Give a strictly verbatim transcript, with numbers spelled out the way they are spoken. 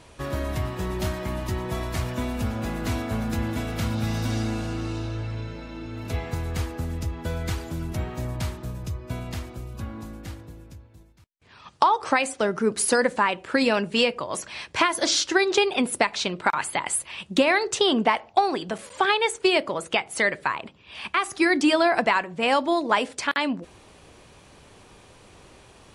All Chrysler Group certified pre-owned vehicles pass a stringent inspection process, guaranteeing that only the finest vehicles get certified. Ask your dealer about available lifetime